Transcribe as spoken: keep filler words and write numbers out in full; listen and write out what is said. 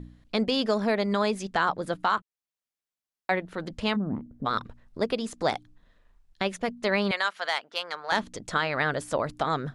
and Beagle heard a noise he thought was a fox. Started for the tamarack swamp, lickety-split. I expect there ain't enough of that gingham left to tie around a sore thumb.